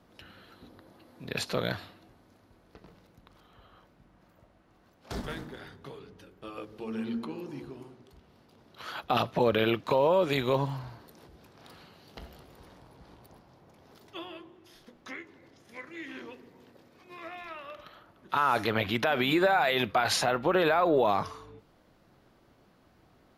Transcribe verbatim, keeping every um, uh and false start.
¿Y esto qué? Venga, Colt, a por el código. A por el código. Ah, que me quita vida el pasar por el agua.